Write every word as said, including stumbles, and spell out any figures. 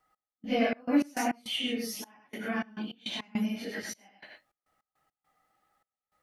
Their oversized shoes slapped the ground each time they took a step.